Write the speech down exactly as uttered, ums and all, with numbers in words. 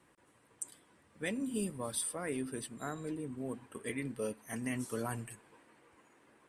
When he was five his family moved to Edinburgh and then to London.